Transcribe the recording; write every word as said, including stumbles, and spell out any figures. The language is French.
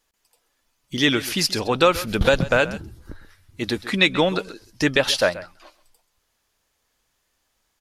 Il est le fils de Rodolphe de Bade-Bade et de Cunégonde d'Eberstein.